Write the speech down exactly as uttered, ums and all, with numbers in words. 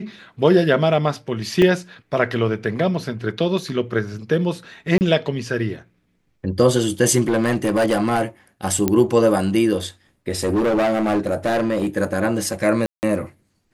voy a llamar a más policías para que lo detengamos entre todos y lo presentemos en la comisaría. Entonces usted simplemente va a llamar a su grupo de bandidos que seguro van a maltratarme y tratarán de sacarme dinero.